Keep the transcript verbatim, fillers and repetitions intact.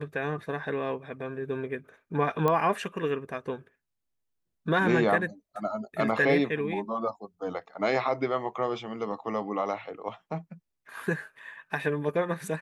بتعملها بصراحة حلوة أوي، بحب أعمل دي أمي جدا، ما ما بعرفش أكل غير بتاعت أمي مهما ليه يا عم؟ كانت انا انا انا التانيين خايف من حلوين. الموضوع ده، خد بالك، انا اي حد بيعمل مكرونه بشاميل باكلها بقول عليها حلوه. عشان المكرونة نفسها.